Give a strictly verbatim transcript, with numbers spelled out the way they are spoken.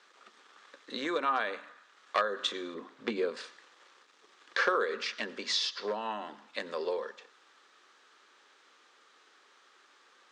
You and I are to be of courage and be strong in the Lord.